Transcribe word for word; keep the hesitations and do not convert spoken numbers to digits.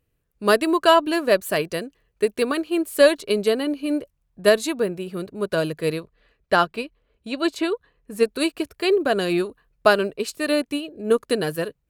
مدِ مُقابلہٕ ویب سائٹن تہٕ تِمن ہٕنٛدۍ سرچ انجنَن ہٕنٛدِ درجہٕ بندی ہُنٛد مُطٲلعہٕ کٔرِو تاکہِ یہِ ؤچھِو زِ تُہۍ کِتھ کٔنۍ بنٲیِو پنُن اشتہٲرتی نقطہٕ نظر۔